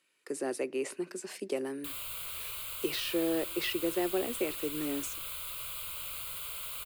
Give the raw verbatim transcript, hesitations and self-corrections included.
köze az egésznek, az a figyelem. És, és igazából ezért egy nagyon